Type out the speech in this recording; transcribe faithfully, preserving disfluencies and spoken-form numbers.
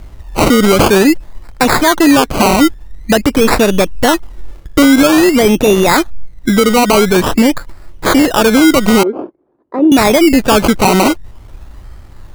Surya Sen, Ashfaqulla Khan, Batukeshwar Dutt, Pingali Venkaiah, Durgabai Deshmukh, Shri Arvind Ghosh and Madam Bikaji Kama.